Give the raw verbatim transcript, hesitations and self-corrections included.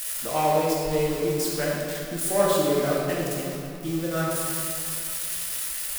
The always play a week's rent before she gave out anything, even on